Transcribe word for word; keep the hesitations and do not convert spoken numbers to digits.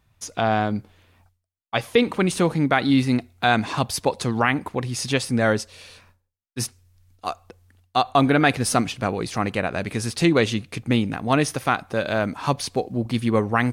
Um, I think when he's talking about using um, HubSpot to rank, what he's suggesting there is, there's, uh, I'm going to make an assumption about what he's trying to get at there, because there's two ways you could mean that. One is the fact that um, HubSpot will give you a rank